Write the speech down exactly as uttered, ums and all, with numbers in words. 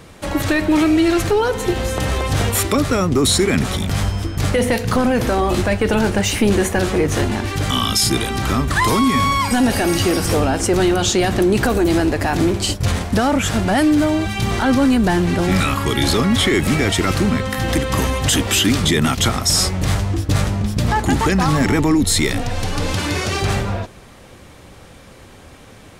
To jak możemy mieć restaurację? Wpada do Syrenki. Jest jak koryto, takie trochę dla świń dostarczy jedzenia. A Syrenka to nie. Zamykam dzisiaj restaurację, ponieważ ja tym nikogo nie będę karmić. Dorsze będą albo nie będą. Na horyzoncie widać ratunek. Tylko czy przyjdzie na czas? Kuchenne rewolucje.